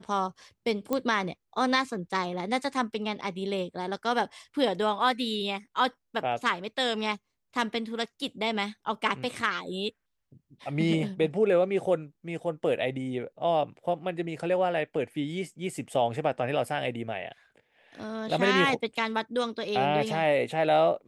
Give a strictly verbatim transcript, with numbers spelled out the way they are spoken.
พอเป็นพูดมาเนี่ยอ้อน่าสนใจแล้วน่าจะทำเป็นงานอดิเรกแล้วแล้วก็แบบเผื่อดวงอ้อดีไงอ้อแบบสายครับไม่เติมไงทำเป็นธุรกิจได้ไหมเอาการ์ดไปอืม ขายอย่างงี้ อ่ะมีเป็นพูดเลยว่ามีคนมีคนเปิดไอดีอ้อเพราะมันจะมีเขาเรียกว่าอะไรเปิดฟรียี่ยี่สิบซองใช่ป่ะตอนที่เราสร้างไอดีใหม่อ่ะเออใช่แล้วไม่ได้มีคนเป็นการวัดดวงตัวเออ่างด้วยไงใช่ใช่แล้ว